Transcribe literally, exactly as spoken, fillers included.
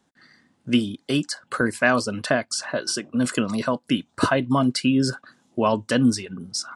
The eight per thousand tax has significantly helped the Piedmontese Waldensians.